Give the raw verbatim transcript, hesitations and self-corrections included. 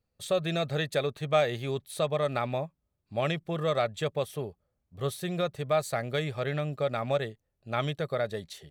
ଦଶ ଦିନ ଧରି ଚାଲୁଥିବା ଏହି ଉତ୍ସବର ନାମ ମଣିପୁରର ରାଜ୍ୟ ପଶୁ ଭ୍ରୂଶିଙ୍ଗ ଥିବା ସାଙ୍ଗଇ ହରିଣଙ୍କ ନାମରେ ନାମିତ କରାଯାଇଛି ।